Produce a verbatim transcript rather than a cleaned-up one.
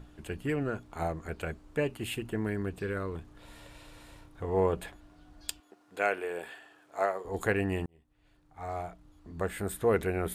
результативно. А это опять ищите мои материалы. Вот. Далее о укоренении. А большинство, это